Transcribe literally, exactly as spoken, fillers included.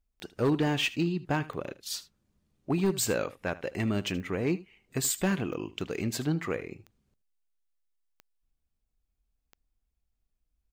O E backwards, we observe that the emergent ray is parallel to the incident ray.